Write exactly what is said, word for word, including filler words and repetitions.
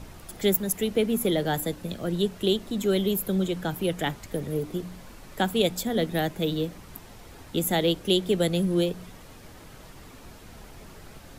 Christmas tree पे भी इसे लगा सकते हैं। और ये क्ले की ज्वेलरीज तो मुझे काफ़ी अट्रैक्ट कर रही थी, काफ़ी अच्छा लग रहा था। ये ये सारे क्ले के बने हुए